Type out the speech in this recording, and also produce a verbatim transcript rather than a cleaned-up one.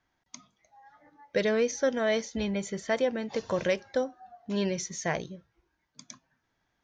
Pero eso no es ni necesariamente correcto ni necesario.